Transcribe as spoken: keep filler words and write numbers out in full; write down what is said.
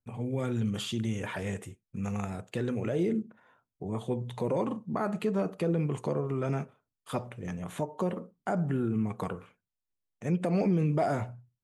هو اللي ممشي لي حياتي ان انا اتكلم قليل واخد قرار، بعد كده اتكلم بالقرار اللي انا خدته، يعني افكر قبل ما اقرر. انت مؤمن بقى